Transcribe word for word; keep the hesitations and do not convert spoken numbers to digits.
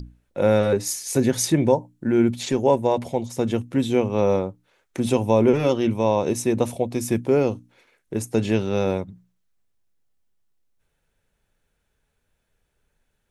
Euh, c'est-à-dire Simba, le, le petit roi va apprendre, c'est-à-dire plusieurs, euh, plusieurs valeurs, il va essayer d'affronter ses peurs, et c'est-à-dire, euh,